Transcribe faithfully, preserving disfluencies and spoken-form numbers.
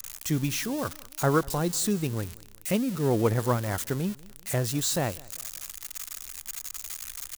"To be sure," I replied soothingly. "Any girl would have run after me, as you say."